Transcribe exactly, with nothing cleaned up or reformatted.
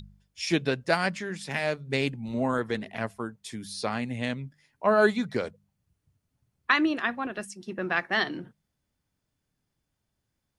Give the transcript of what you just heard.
Should the Dodgers have made more of an effort to sign him, or are you good? I mean, I wanted us to keep him back then.